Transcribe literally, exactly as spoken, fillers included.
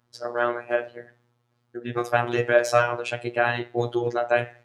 around the head here. Plus les people de faire de l'épaisseur de chaque écaille autour de la tête.